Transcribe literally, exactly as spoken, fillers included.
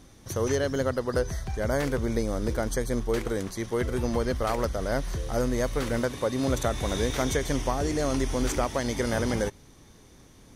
Saudi அரேபியாவில் கட்டப்பட்ட ஜடா என்ற பில்டிங் வந்து கன்ஸ்ட்ரக்ஷன் போயிட்டு இருந்துச்சு. போயிட்டு இருக்கும்போதே ப்ராப்ளத்தால் அது வந்து ஏப்ரல் ரெண்டாயிரத்தி பதிமூணில் ஸ்டார்ட் பண்ணது. கன்ஸ்ட்ரக்ஷன் பாதியிலே வந்து இப்போ வந்து ஸ்டாப் ஆகி நிற்கிற நிலைமையில் இருக்குது.